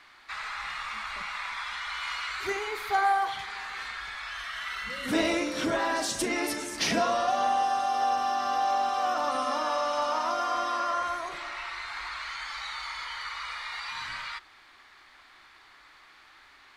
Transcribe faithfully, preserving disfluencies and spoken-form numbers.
Before they crashed his car.